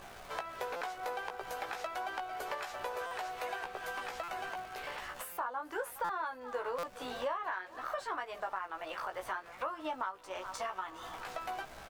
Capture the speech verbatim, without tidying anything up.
سلام دوستان، درود یاران، خوش آمدین به برنامه خودتان روی موج جوانی.